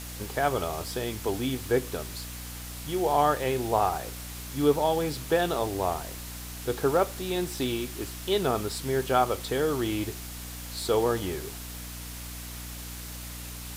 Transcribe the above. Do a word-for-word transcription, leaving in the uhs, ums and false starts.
And Kavanaugh saying, believe victims. You are a lie. You have always been a lie. The corrupt D N C is in on the smear job of Tara Reade. So are you.